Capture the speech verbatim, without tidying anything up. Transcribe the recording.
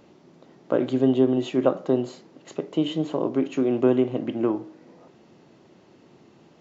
but given Germany's reluctance expectations for A breakthrough in Berlin had been low